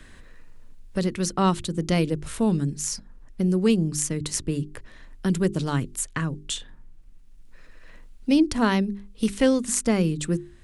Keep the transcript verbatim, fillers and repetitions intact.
But it was after the daily performance, in the wings, so to speak, and with the lights out. Meantime, he filled the stage with